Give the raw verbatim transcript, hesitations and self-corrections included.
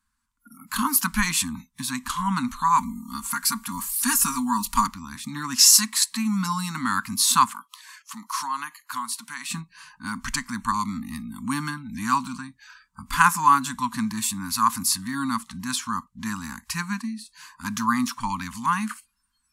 Constipation is a common problem. It affects up to a fifth of the world's population. Nearly sixty million Americans suffer from chronic constipation, uh, particularly a problem in women, the elderly. A pathological condition that is often severe enough to disrupt daily activities, a deranged quality of life,